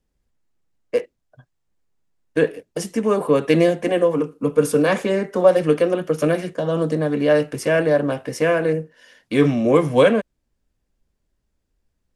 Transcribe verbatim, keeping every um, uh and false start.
Eh, eh, ese tipo de juego tiene, tiene los, los- los personajes, tú vas desbloqueando los personajes, cada uno tiene habilidades especiales, armas especiales, y es muy bueno.